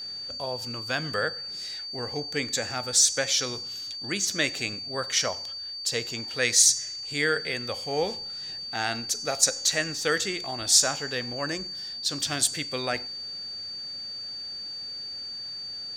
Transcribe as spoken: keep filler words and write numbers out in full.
of November, we're hoping to have a special wreath-making workshop taking place here in the hall, and that's at ten thirty on a Saturday morning. Sometimes people like